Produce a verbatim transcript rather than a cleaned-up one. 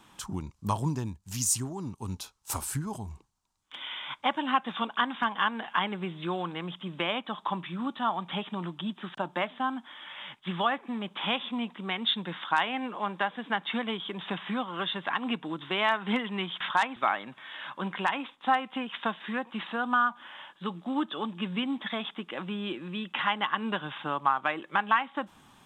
tun. Warum denn Vision und Verführung? Apple hatte von Anfang an eine Vision, nämlich die Welt durch Computer und Technologie zu verbessern. Sie wollten mit Technik die Menschen befreien und das ist natürlich ein verführerisches Angebot. Wer will nicht frei sein? Und gleichzeitig verführt die Firma so gut und gewinnträchtig wie, wie keine andere Firma, weil man leistet